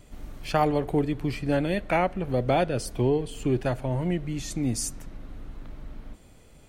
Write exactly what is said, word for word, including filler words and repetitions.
شلوار کردی پوشیدنهای قبل و بعد از تو سوء تفاهمی بیش نیست.